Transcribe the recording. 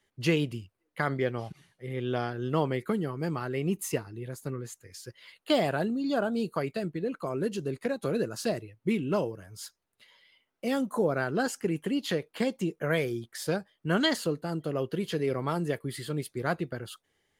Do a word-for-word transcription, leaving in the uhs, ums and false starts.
J D, cambiano il, il nome e il cognome, ma le iniziali restano le stesse, che era il miglior amico ai tempi del college del creatore della serie, Bill Lawrence. E ancora, la scrittrice Katie Rakes non è soltanto l'autrice dei romanzi a cui si sono ispirati per